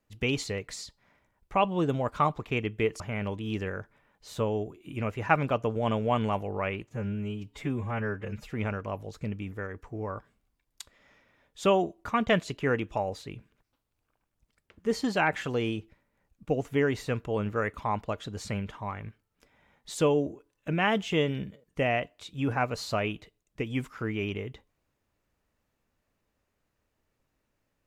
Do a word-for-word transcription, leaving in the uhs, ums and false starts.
basics, probably the more complicated bits handled either. So, you know, if you haven't got the one oh one level right, then the two hundred and three hundred level is going to be very poor. So, content security policy. This is actually both very simple and very complex at the same time. So, imagine that you have a site that you've created.